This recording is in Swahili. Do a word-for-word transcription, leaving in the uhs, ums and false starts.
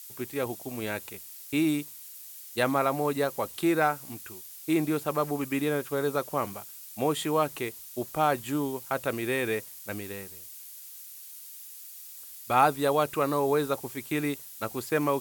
kupitia hukumu yake hii ya mara moja kwa kila mtu. Hii ndiyo sababu Biblia inatueleza kwamba moshi wake upaa juu hata milele na milele. Baadhi ya watu wanaoweza kufikiri na kusema